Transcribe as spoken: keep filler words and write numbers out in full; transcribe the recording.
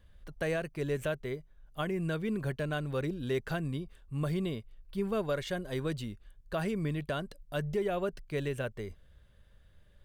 तयार केले जाते आणि नवीन घटनांवरील लेखांनी महिने किंवा वर्षांऐवजी काही मिनिटांत अद्ययावत केले जाते.